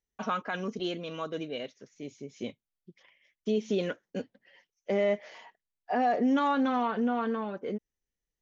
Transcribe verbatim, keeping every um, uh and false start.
anche a nutrirmi in modo diverso, sì, sì, sì. Sì, sì, no, eh, eh, no, no, no, no,